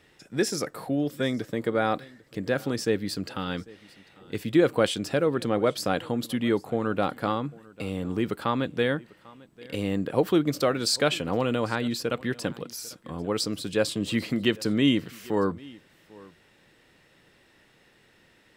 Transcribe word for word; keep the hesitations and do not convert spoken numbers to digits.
This is a cool thing to think about. It can definitely save you some time. If you do have questions, head over to my website, home studio corner dot com, and leave a comment there. And hopefully we can start a discussion. I want to know how you set up your templates. Uh, what are some suggestions you can give to me for